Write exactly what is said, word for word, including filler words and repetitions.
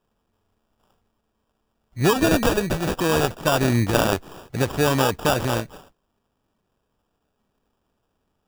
You're going to get into the story of Saudi uh, the former president